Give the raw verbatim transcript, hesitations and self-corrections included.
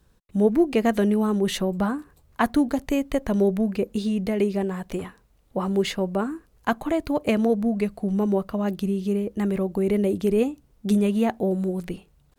Mũmbunge Gathoni wa Mũchomba atungatĩte ta mũmbunge ihinda rĩigana atĩa? Wa Mũchomba akoretwo e mũmbunge kuuma mwaka wa ngiri igĩrĩ na mĩrongo ĩrĩ na igĩrĩ nginyagia ũmũthĩ.